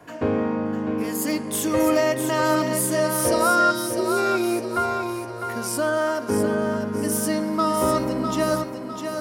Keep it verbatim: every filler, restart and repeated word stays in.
Is it too late now to say sorry? 'Cause I'm missing more than just